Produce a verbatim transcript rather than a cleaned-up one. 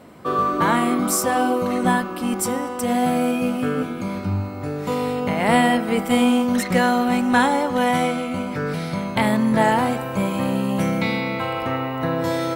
I'm so lucky today. Everything's going my way, and I think